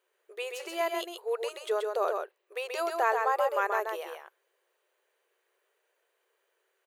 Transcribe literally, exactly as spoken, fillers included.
ᱵᱤᱡᱽᱞᱤ ᱟᱹᱱᱤᱡ ᱦᱩᱰᱤᱧ ᱡᱚᱱᱛᱚᱨ ᱵᱤᱰᱟᱹᱣ ᱛᱟᱞᱢᱟ ᱨᱮ ᱢᱟᱱᱟ ᱜᱮᱭᱟ ᱾